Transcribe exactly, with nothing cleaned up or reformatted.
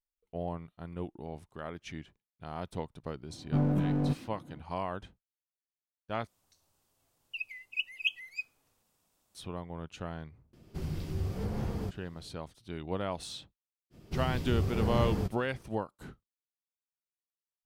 on a note of gratitude. Now, I talked about this the other day. It's fucking hard. That's what I'm going to try and train myself to do. What else? Try and do a bit of old breath work.